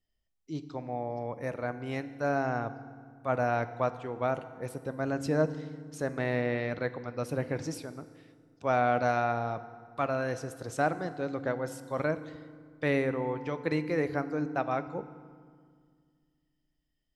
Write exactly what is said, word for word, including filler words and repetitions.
y como herramienta para coadyuvar este tema de la ansiedad, se me recomendó hacer ejercicio, ¿no? Para, para desestresarme, entonces lo que hago es correr, pero yo creí que dejando el tabaco